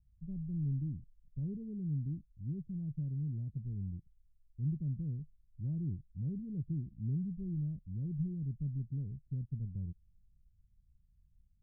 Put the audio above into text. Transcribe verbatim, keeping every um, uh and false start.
శతాబ్దం నుండి కౌరవుల నుండి ఏ సమాచారము లేకపోయింది. ఎందుకంటే వారు మౌర్యులకు లొంగిపోయిన యౌధేయ రిపబ్లిక్లో చేర్చబడ్డారు.